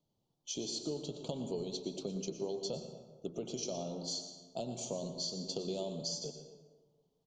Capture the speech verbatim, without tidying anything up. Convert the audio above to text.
She escorted convoys between Gibraltar, the British Isles, and France until the armistice.